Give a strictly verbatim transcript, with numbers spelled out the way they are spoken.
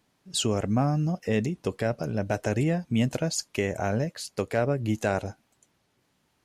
Su hermano Eddie tocaba la batería mientras que Alex tocaba guitarra.